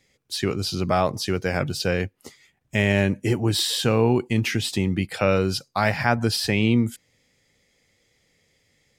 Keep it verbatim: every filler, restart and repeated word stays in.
see what this is about and see what they have to say. And it was so interesting because I had the same